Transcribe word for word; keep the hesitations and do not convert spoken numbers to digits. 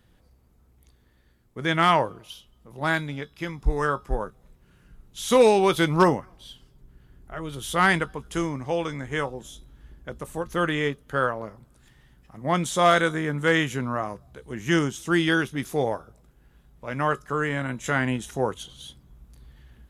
Within hours of landing at Kimpo Airport, Seoul was in ruins. I was assigned a platoon holding the hills at the thirty-eighth parallel, on one side of the invasion route that was used three years before by North Korean and Chinese forces.